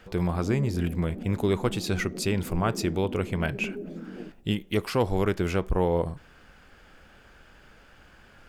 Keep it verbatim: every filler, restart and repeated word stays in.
Ти в магазині з людьми, інколи хочеться, щоб цієї інформації було трохи менше. І якщо говорити вже про